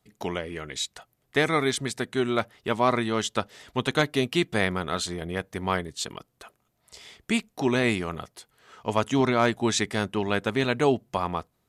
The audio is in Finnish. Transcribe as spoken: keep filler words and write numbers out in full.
pikkuleijonista. Terrorismista kyllä ja varjoista, mutta kaikkein kipeimmän asian jätti mainitsematta. Pikkuleijonat ovat juuri aikuisikään tulleita vielä douppaamatta